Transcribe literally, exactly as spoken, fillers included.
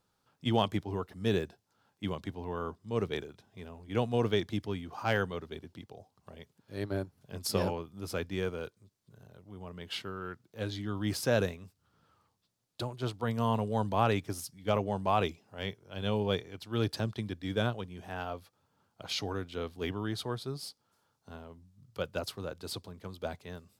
You want people who are committed. You want people who are motivated. You know, you don't motivate people, you hire motivated people, right? Amen. And so yeah. this idea that uh, we want to make sure as you're resetting, don't just bring on a warm body because you got a warm body, right? I know like it's really tempting to do that when you have a shortage of labor resources, uh, but that's where that discipline comes back in.